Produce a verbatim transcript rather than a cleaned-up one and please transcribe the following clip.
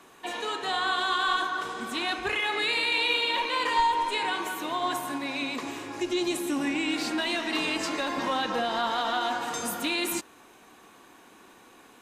Туда, где прямые характером сосны, где неслышная в речках вода, здесь